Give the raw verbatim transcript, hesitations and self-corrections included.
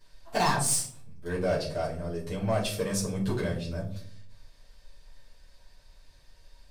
traz. Verdade, Karen. Olha, tem uma diferença muito grande, né?